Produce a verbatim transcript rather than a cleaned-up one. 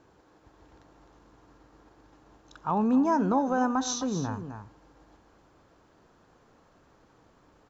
а у меня новая машина